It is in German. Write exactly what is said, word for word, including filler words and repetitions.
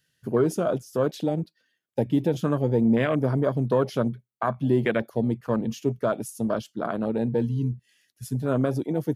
größer als Deutschland. Da geht dann schon noch ein wenig mehr. Und wir haben ja auch in Deutschland Ableger der Comic-Con. In Stuttgart ist zum Beispiel einer oder in Berlin. Das sind dann mehr so inoffiziell